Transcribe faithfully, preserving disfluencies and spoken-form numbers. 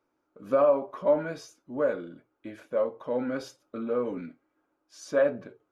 Thou comest well if thou comest alone, said